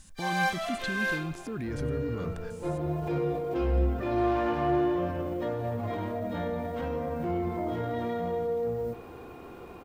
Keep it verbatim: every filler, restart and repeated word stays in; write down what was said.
on the fifteenth and thirtieth of every month.